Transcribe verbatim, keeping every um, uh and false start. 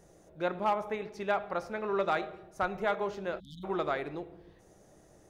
ഗർഭാവസ്ഥയിൽ ചില പ്രശ്നങ്ങളുള്ളതായി സന്ധ്യാഘോഷിന് അറിവുള്ളതായിരുന്നു.